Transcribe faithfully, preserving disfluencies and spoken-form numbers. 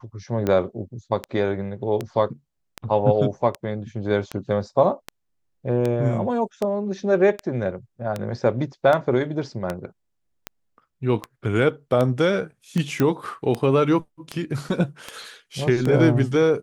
Çok hoşuma gider. O ufak gerginlik, o ufak hava, o ufak beni düşünceleri sürüklemesi falan. Ee, Hmm. Ama yoksa onun dışında rap dinlerim. Yani mesela Bit Benfero'yu bilirsin bence. Yok, rap bende hiç yok. O kadar yok ki Nasıl şeylere ya? bile